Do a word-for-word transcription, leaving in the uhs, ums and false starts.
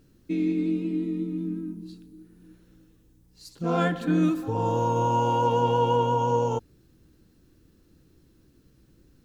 Start to fall.